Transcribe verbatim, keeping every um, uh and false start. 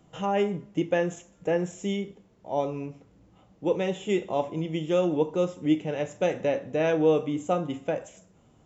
high dependency on workmanship of individual workers we can expect that there will be some defects